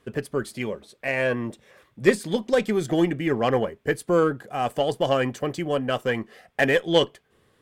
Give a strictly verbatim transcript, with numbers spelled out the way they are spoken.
the Pittsburgh Steelers. And this looked like it was going to be a runaway. Pittsburgh uh, falls behind twenty-one nothing, and it looked